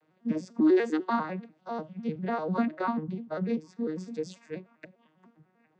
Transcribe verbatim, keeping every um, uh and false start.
The school is a part of the Broward County Public Schools district.